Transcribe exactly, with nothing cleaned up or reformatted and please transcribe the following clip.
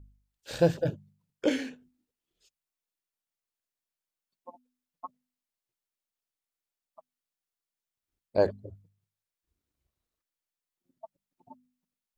Ecco.